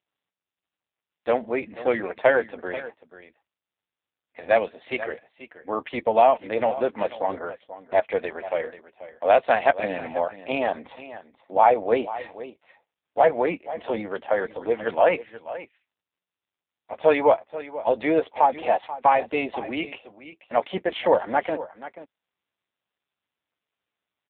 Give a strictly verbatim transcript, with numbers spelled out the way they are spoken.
Don't wait until you're retired to breathe. Because that was a secret. We're people out, and they don't live much longer after they retire. Well, that's not happening anymore. And why wait? Why wait until you retire to live your life? I'll tell you what. I'll do this podcast five days a week, and I'll keep it short. I'm not going to